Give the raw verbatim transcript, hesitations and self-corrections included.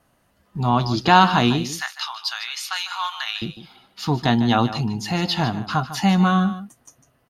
我依家喺石塘咀西康里，附近有停車場泊車嗎